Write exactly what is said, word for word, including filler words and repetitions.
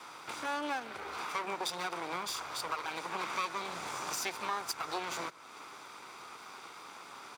Φεύγουμε είκοσι εννέα του μηνός στο Βαλκανικό Πολυπέδο, τη Σίγμα, της Παγκόσμιας